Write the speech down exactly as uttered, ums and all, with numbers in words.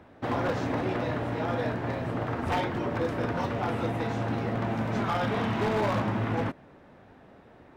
Fără și mine, fiare, site-uri peste tot ca să se știe. Și mai avem două